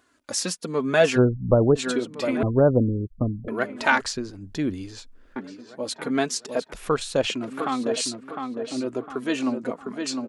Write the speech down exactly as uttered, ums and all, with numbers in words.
a system of measures by which to obtain revenue from direct taxes and duties was commenced at the first session of Congress under the Provisional Government.